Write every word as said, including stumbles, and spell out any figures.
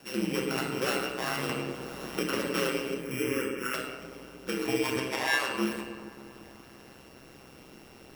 He would not ratify the corporation here before the Parliament